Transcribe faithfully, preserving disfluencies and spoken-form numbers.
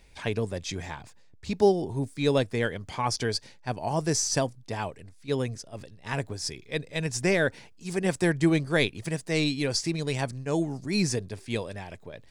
title that you have. People who feel like they are imposters have all this self-doubt and feelings of inadequacy. And and it's there even if they're doing great, even if they, you know, seemingly have no reason to feel inadequate.